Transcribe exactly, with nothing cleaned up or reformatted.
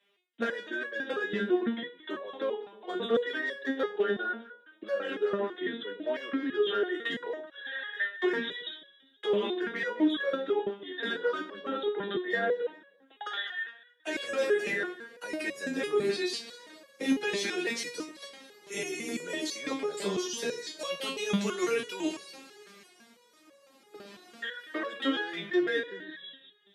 La gente me está yendo porque mi moto cuando no tiene gente tan buena. La verdad que estoy muy orgulloso de mi equipo. Pues todos terminan buscando y se les dan muy buenas oportunidades. Hay que entender, hay que entender a veces el precio del éxito eh, merecido para todos ustedes. ¿Cuánto tiempo lo retuvo? Entonces, veinte meses.